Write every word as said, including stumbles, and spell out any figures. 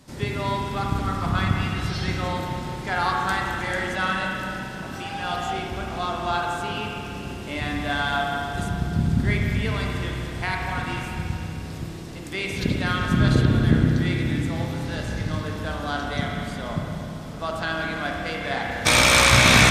Big old buckthorn behind me. This is a big old, got all kinds of berries on it. A female tree putting a lot, a lot of seed. And uh, just great feeling to hack one of these invasives down, especially when they're big and as old as this. You know, they've done a lot of damage. So it's about time I get my payback.